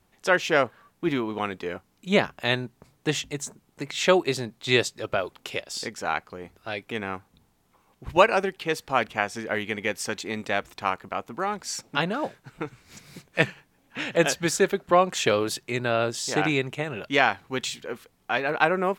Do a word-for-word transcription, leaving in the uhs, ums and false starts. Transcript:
It's our show. We do what we want to do. Yeah, and the sh- it's the show isn't just about Kiss. Exactly. Like, you know, what other Kiss podcasts are you going to get such in-depth talk about the Bronx? I know. and, and specific Bronx shows in a city yeah. in Canada. Yeah, which I I don't know if